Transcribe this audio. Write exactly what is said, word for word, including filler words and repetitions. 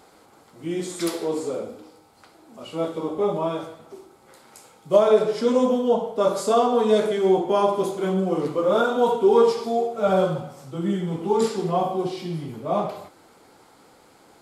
вісю ОЗ. Наш вектор ОП має. Далі, що робимо? Так само, як і у випадку з прямою. Беремо точку М, довільну точку на площині. Да?